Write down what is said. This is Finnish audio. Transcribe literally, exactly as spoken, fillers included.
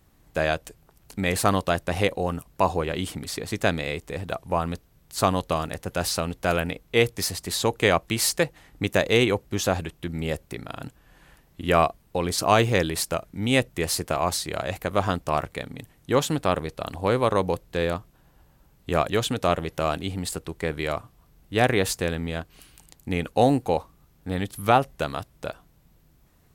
me ei sanota, että he on pahoja ihmisiä. Sitä me ei tehdä, vaan me sanotaan, että tässä on nyt tällainen eettisesti sokea piste, mitä ei ole pysähdytty miettimään. Ja olisi aiheellista miettiä sitä asiaa ehkä vähän tarkemmin. Jos me tarvitaan hoivarobotteja ja jos me tarvitaan ihmistä tukevia järjestelmiä, niin onko ne nyt välttämättä